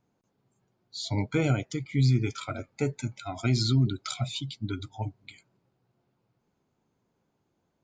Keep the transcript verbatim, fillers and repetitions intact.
Son père est accusé d'être à la tête d'un réseau de trafic de drogue.